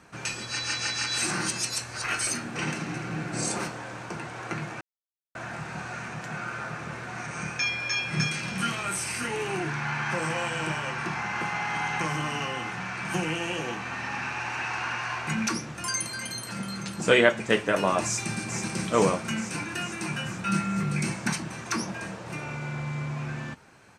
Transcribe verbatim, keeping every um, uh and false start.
So you have to take that loss. Oh well.